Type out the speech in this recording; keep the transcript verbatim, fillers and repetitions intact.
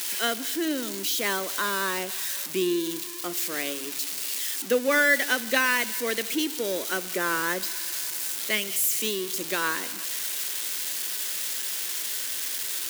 Of whom shall I be afraid? The word of God for the people of God. Thanks be to God.